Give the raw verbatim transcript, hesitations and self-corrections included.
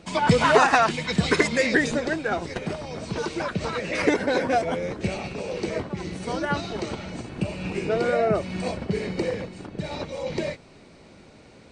they, they reached the window. Slow down for it. No, no, no, no.